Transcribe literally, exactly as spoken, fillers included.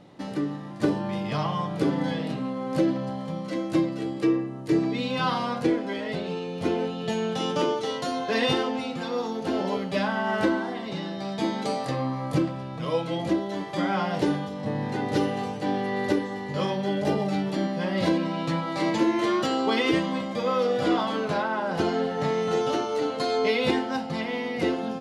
Beyond the rain, beyond the rain, there'll be no more dying, no more crying, no more pain. When we put our lives in the